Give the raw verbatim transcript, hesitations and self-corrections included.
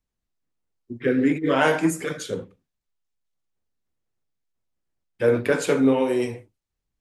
وكان بيجي معاه كيس كاتشب. كان كاتشب نوعه ايه؟